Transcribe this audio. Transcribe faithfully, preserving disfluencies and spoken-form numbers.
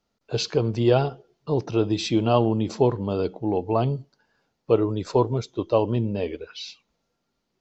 Es canvià el tradicional uniforme de color blanc per uniformes totalment negres.